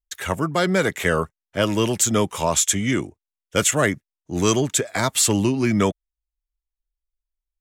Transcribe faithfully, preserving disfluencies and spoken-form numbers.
covered by Medicare at little to no cost to you. That's right, little to absolutely no